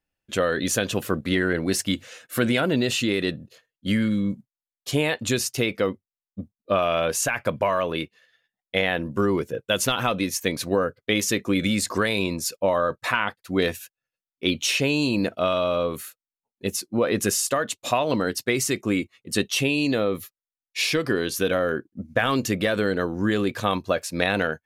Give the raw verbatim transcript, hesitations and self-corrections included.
which are essential for beer and whiskey. For the uninitiated, you can't just take a, a sack of barley and brew with it. That's not how these things work. Basically, these grains are packed with a chain of, it's well, it's a starch polymer. It's basically, it's a chain of sugars that are bound together in a really complex manner.